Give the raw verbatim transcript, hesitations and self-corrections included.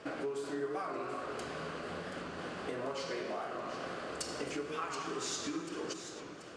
goes through your body in one straight line. If your posture is stooped or